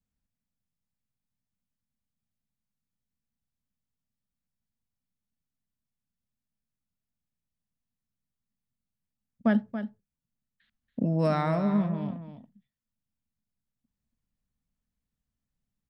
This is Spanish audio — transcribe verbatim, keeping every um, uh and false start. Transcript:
¿Cuál? ¿Cuál? Wow. Wow.